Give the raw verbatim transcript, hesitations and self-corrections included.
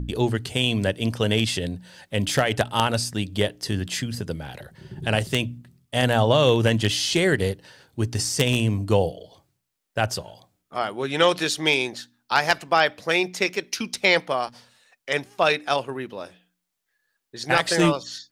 He overcame that inclination and tried to honestly get to the truth of the matter. And I think N L O then just shared it with the same goal. That's all. All right. Well, you know what this means. I have to buy a plane ticket to Tampa and fight El Horrible. There's nothing Actually, else.